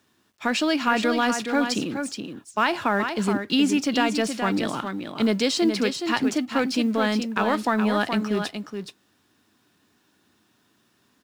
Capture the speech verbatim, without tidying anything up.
Partially hydrolyzed, Partially hydrolyzed proteins. proteins. ByHeart, ByHeart is an easy-to-digest formula. formula. In addition, In addition to its patented, to its patented protein, protein blend, blend, our formula, our formula includes, includes